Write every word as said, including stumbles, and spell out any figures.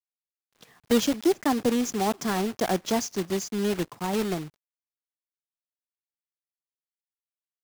We should give companies more time to adjust to this new requirement.